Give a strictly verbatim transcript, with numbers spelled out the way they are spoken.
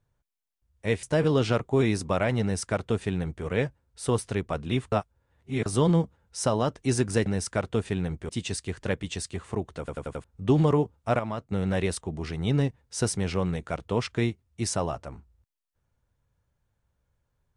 Эф ставила жаркое из баранины с картофельным пюре, с острой подливкой, и зону, салат из экзотики с картофельным пюре тропических фруктов, думару, ароматную нарезку буженины со смеженной картошкой и салатом.